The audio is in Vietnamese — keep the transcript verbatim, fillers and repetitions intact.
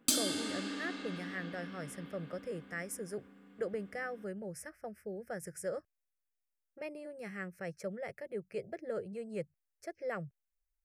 Cầu in ấn hát của nhà hàng đòi hỏi sản phẩm có thể tái sử dụng, độ bền cao với màu sắc phong phú và rực rỡ. Menu nhà hàng phải chống lại các điều kiện bất lợi như nhiệt, chất lỏng,